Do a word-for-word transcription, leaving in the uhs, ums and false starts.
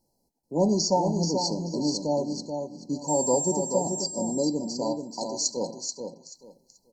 When he saw Henderson in his garden, he called over the fence and made himself at the stairs.